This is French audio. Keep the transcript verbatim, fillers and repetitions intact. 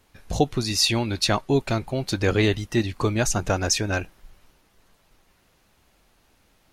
Cette proposition ne tient aucun compte des réalités du commerce international.